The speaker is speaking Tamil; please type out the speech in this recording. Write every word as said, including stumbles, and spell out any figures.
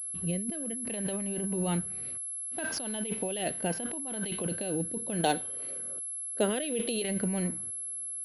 எந்த உடன் பிறந்தவன் விரும்புவான்? தீபக் சொன்னதைப் போல கசப்பு மருந்தை கொடுக்க ஒப்புக்கொண்டான். காரை விட்டு இறங்கும் முன்,